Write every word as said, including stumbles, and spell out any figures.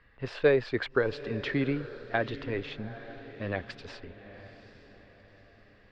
His face expressed entreaty, agitation, and ecstasy.